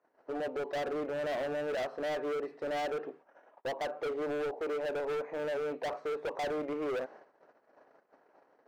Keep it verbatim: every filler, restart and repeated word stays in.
المضطردون عموم الأصناف والاستنادة، وقد تجب وكره له حينئذ تخصيص قريبه